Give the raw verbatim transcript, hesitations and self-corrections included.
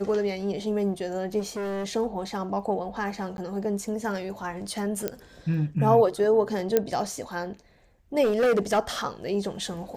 国的原因，也是因为你觉得这些生活上包括文化上可能会更倾向于华人圈子。嗯，然后我觉得我可能就比较喜欢那一类的比较躺的一种生活。